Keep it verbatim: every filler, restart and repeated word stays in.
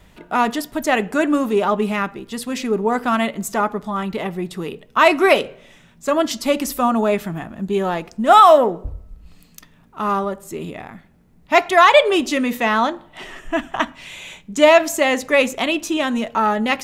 uh, just puts out a good movie, I'll be happy. Just wish he would work on it and stop replying to every tweet. I agree. Someone should take his phone away from him and be like, no. Uh, let's see here. Hector, I didn't meet Jimmy Fallon. Dev says, Grace, any tea on the uh, next